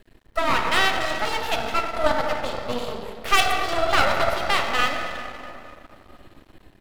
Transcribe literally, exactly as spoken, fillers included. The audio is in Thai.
ก่อนหน้านี้ก็ยังเห็นทำตัวปกติดีใครจะรู้ล่ะว่าเขาคิดแบบนั้น